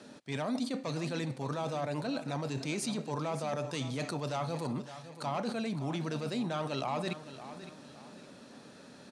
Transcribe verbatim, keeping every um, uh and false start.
பிராந்திய பகுதிகளின் பொருளாதாரங்கள் நமது தேசிய பொருளாதாரத்தை இயக்குவதாகவும் காடுகளை மூடிவிடுவதை நாங்கள் ஆதரி